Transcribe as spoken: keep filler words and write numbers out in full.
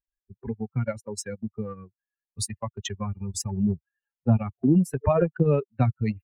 provocarea asta o să-i aducă, o să-i facă ceva rău sau nu. Dar acum se pare că dacă îi